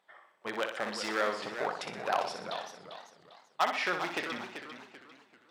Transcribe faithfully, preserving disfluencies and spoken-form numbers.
We went from zero to fourteen thousand. I'm sure we could do